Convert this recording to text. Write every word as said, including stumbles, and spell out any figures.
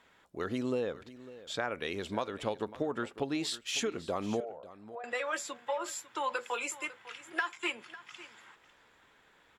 where he lived. Saturday, his mother told reporters police should have done more. When they were supposed to, the police did nothing.